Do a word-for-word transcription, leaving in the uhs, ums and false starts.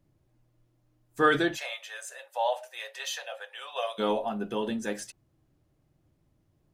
Further changes involved the addition of a new logo on the building's exterior.